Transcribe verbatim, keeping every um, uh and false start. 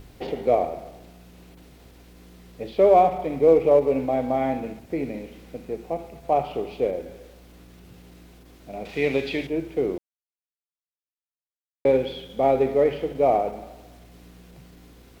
of God. It so often goes over in my mind and feelings that the, what the apostle said, and I feel that you do too, is by the grace of God,